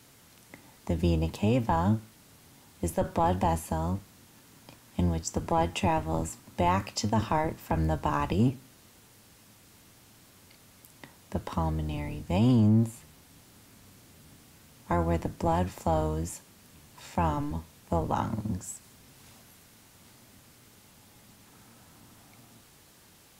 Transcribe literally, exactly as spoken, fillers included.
The vena cava is the blood vessel in which the blood travels back to the heart from the body. The pulmonary veins are where the blood flows from the lungs.